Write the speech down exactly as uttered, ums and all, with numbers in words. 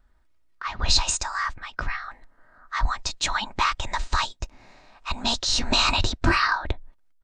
I wish I still have my crown. I want to join back in the fight and make humanity proud.